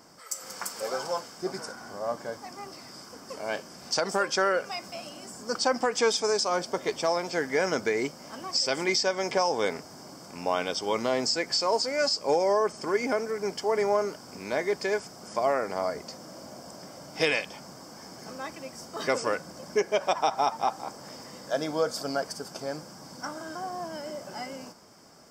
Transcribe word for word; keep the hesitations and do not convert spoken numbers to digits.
There goes one. Keep it. Oh, okay. Alright. Temperature. The temperatures for this ice bucket challenge are gonna be seventy-seven Kelvin, minus one hundred ninety-six Celsius, or three hundred twenty-one negative Fahrenheit. Hit it. I'm not gonna explode. Go for it. Any words for next of kin? Uh, I.